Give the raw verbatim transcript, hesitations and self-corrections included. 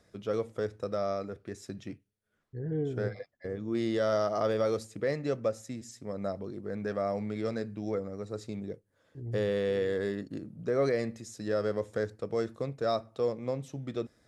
già l'offerta da- dal P S G. Cioè, Mm. eh, lui ha- aveva lo stipendio bassissimo a Napoli, prendeva un milione e due, una cosa simile. Mm. E De Laurentiis gli aveva offerto poi il contratto, non subito